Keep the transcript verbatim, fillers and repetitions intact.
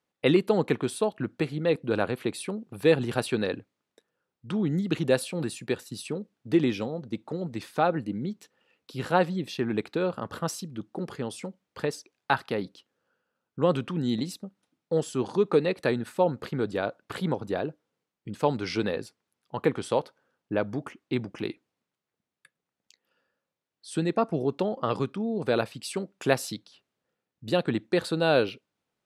Elle étend en quelque sorte le périmètre de la réflexion vers l'irrationnel. D'où une hybridation des superstitions, des légendes, des contes, des fables, des mythes, qui ravivent chez le lecteur un principe de compréhension presque archaïque. Loin de tout nihilisme, on se reconnecte à une forme primordiale, primordiale, une forme de genèse. En quelque sorte, la boucle est bouclée. Ce n'est pas pour autant un retour vers la fiction classique. Bien que les personnages